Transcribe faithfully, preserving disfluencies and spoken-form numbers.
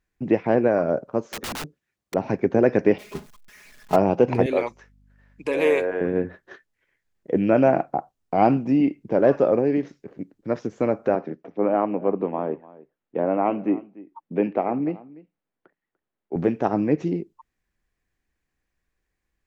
عندي حالة خاصة كده، لو حكيتها لك هتحكي، ده هتضحك ايه الهبل؟ قصدي. ده ليه؟ آه، إن أنا عندي ثلاثة قرايبي في في نفس السنة بتاعتي في الثانوية عامة برضه معايا. يعني أنا عندي بنت عمي وبنت عمتي